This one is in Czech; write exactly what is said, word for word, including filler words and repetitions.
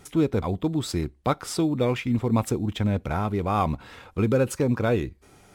Cestujete autobusy, pak jsou další informace určené právě vám. V Libereckém kraji